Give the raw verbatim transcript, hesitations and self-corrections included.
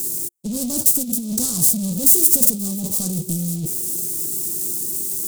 You're not thinking, gosh, you know, this is just a normal part of being